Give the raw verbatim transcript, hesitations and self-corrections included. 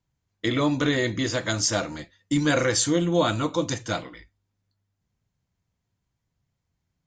El hombre empieza a cansarme y me resuelvo a no contestarle.